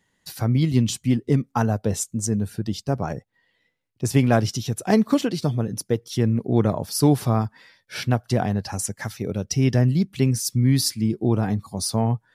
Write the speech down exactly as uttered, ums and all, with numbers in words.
Familienspiel im allerbesten Sinne für dich dabei. Deswegen lade ich dich jetzt ein, kuschel dich nochmal ins Bettchen oder aufs Sofa, schnapp dir eine Tasse Kaffee oder Tee, dein Lieblingsmüsli oder ein Croissant